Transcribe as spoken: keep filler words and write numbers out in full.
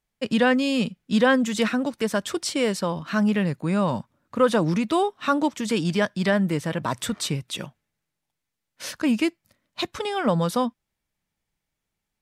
이란이 이란 주재 한국 대사 초치해서 항의를 했고요. 그러자 우리도 한국 주재 이란, 이란 대사를 맞초치했죠. 그러니까 이게 해프닝을 넘어서